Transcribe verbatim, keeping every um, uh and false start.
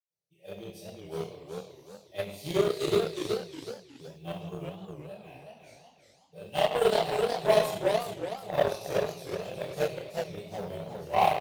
Yeah, good sense workers. And here is the number that matters. The number that matters.